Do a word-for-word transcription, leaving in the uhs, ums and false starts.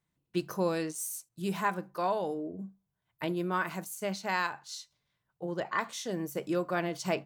because you have a goal and you might have set out all the actions that you're going to take